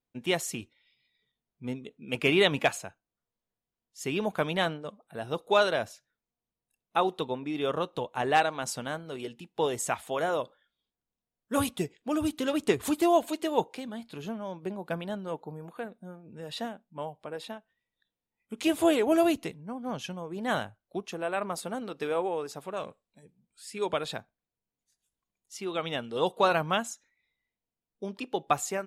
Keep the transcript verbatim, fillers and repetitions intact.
sentía así. Me, me quería ir a mi casa. Seguimos caminando. A las dos cuadras, auto con vidrio roto, alarma sonando y el tipo desaforado. ¿Lo viste? ¿Vos lo viste? ¿Lo viste? ¿Fuiste vos? ¿Fuiste vos? ¿Qué, maestro? Yo no vengo caminando con mi mujer de allá. Vamos para allá. ¿Quién fue? ¿Vos lo viste? No, no, yo no vi nada. Escucho la alarma sonando, te veo a vos desaforado. Eh, sigo para allá. Sigo caminando. Dos cuadras más. Un tipo paseando